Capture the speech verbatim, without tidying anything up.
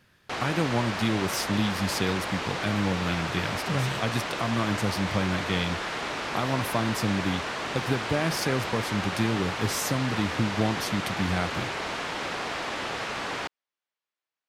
I don't want to deal with sleazy salespeople any more than anybody else does. Right. I just, I'm not interested in playing that game. I want to find somebody, like the best salesperson to deal with is somebody who wants you to be happy.